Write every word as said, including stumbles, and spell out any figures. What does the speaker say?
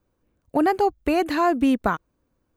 ᱚᱱᱟ ᱫᱚ ᱯᱮ ᱫᱷᱟᱣ ᱵᱤᱯᱼᱟ ᱾